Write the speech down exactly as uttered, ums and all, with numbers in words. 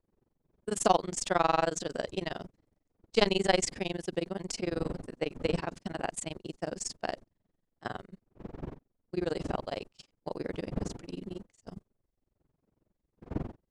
the Salt and Straws, or the, you know, Jenny's ice cream is a big one too. They they have kind of that same ethos, but um, we really felt like what we were doing was pretty unique. So